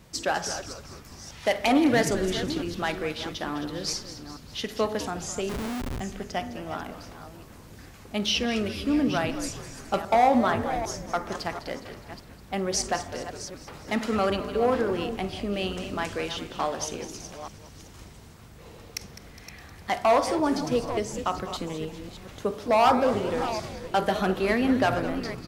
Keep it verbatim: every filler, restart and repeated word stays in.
stress that any resolution to these migration challenges should focus on saving and protecting lives, ensuring the human rights of all migrants are protected and respected, and promoting orderly and humane migration policies. I also want to take this opportunity to applaud the leaders of the Hungarian government